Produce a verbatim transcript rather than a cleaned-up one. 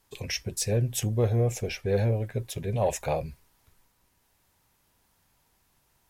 und speziellem Zubehör für Schwerhörige zu den Aufgaben.